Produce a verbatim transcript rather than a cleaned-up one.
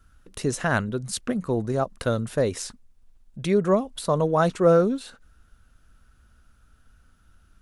his hand and sprinkled the upturned face. "Dewdrops on a white rose?"